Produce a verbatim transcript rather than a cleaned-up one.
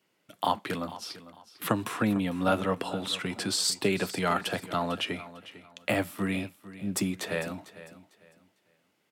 Opulence. From premium leather upholstery to state-of-the-art technology, every detail